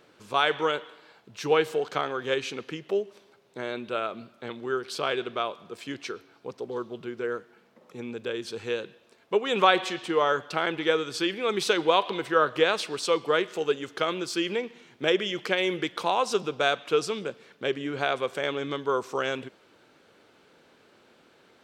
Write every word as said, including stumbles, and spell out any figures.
vibrant, joyful congregation of people, and um, and we're excited about the future, what the Lord will do there in the days ahead. But we invite you to our time together this evening. Let me say welcome if you're our guest. We're so grateful that you've come this evening. Maybe you came because of the baptism, but maybe you have a family member or friend